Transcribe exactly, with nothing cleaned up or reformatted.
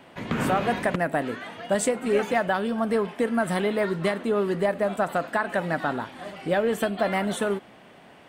स्वागत करण्यात आले। तसेच येत्या दहावी मध्ये उत्तीर्ण झालेल्या विद्यार्थी व विद्यार्थ्यांचा सत्कार करण्यात आला। यावेळी संत ज्ञानेश्वर